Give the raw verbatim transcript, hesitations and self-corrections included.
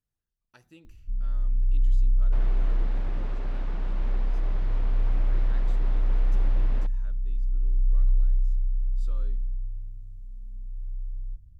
I think um, the interesting part about it is they actually tended to have these little runaways. So